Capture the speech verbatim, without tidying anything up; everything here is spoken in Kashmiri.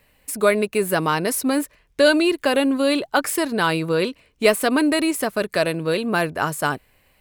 گۄڈنِکِس زمانَس منٛز تعمیٖر کرن وٲلۍ اکثر نایہِ وٲلۍ یا سمندری سفر کرن وٲلۍ مرد آسان۔